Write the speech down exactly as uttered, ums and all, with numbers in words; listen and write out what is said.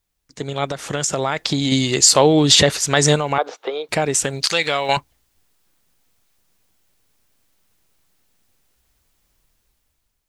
Também lá da França, lá que só os chefes mais renomados têm. Cara, isso é muito legal, ó.